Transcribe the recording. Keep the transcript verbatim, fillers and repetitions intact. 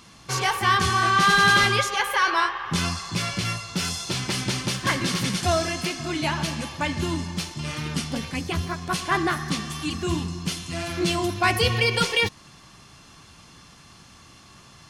Я сама, лишь я сама. А люди в городе гуляют по льду, и только я как по канату иду. Не упади, предупреждаю.